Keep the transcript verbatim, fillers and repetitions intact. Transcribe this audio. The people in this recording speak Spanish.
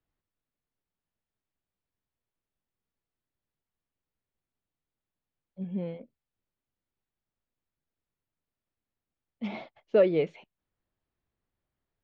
Ujú. Soy ese.